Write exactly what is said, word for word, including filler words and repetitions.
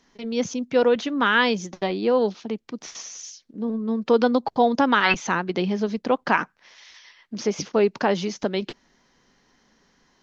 pandemia, assim, piorou demais. Daí eu falei, putz, não, não tô dando conta mais, sabe? Daí resolvi trocar. Não sei se foi por causa disso também, que